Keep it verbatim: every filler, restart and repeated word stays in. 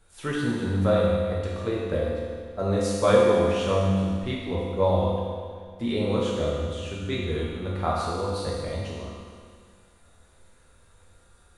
threatened in vain and declared that, unless favour was shown to the people of God, the English guns should be heard in the castle of Saint Angelo.